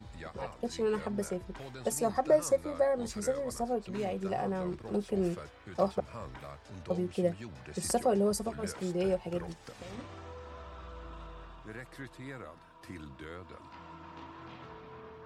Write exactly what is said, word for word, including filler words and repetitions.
ما اعتقدش ان انا حابه اسافر، بس لو حابه اسافر بقى مش هسافر السفر الكبير عادي، لا انا ممكن اروح صحابي وكده، السفر اللي هو سفر اسكندريه والحاجات دي. Rekryterad till döden.